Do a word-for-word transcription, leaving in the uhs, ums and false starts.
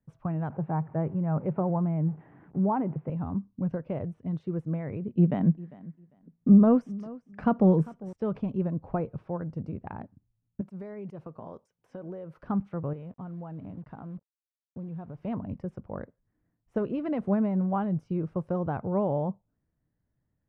pointed out the fact that, you know, if a woman wanted to stay home with her kids and she was married, even, even, even most, most couples, couples still can't even quite afford to do that. It's very difficult to live comfortably on one income when you have a family to support. So even if women wanted to fulfill that role,